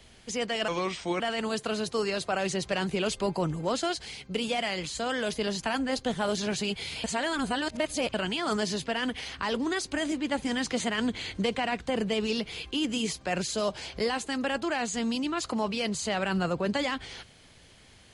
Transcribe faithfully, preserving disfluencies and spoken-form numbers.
siete grados fuera de nuestros estudios. Para hoy se esperan cielos poco nubosos, brillará el sol, los cielos estarán despejados, eso sí. Sale de Gonzalo Mediterránea, donde se esperan algunas precipitaciones que serán de carácter débil y disperso. Las temperaturas mínimas, como bien se habrán dado cuenta ya,